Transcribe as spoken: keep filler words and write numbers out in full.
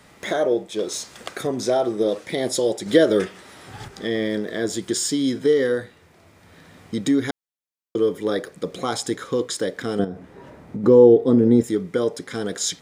paddle just comes out of the pants altogether. And as you can see there, you do have sort of like the plastic hooks that kind of go underneath your belt to kind of secure